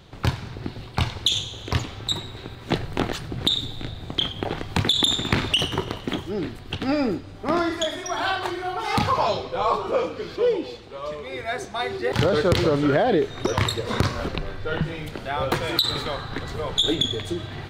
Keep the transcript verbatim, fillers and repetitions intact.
Mm. Mm. Oh, you see what happened? You know what happened? Come on, dog. Sheesh. To me, that's Mike Jackson. That's your stuff. You had it. thirteen. Down ten. Let's go. Let's go. Oh, you did too.